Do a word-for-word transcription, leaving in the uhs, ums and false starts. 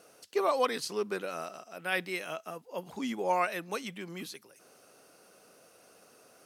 give our audience a little bit uh, an idea of, of who you are and what you do musically.